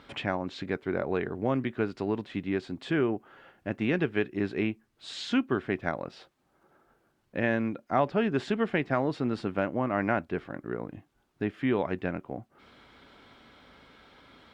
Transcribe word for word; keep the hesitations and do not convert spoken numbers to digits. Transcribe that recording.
challenge to get through that layer. One, because it's a little tedious, and two, at the end of it is a Super Fatalis. And I'll tell you, the Super Fatalis and this event one are not different, really. They feel identical.